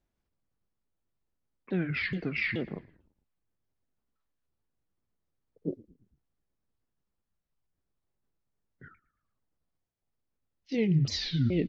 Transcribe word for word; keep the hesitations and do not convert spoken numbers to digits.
对，是的，是的。我近期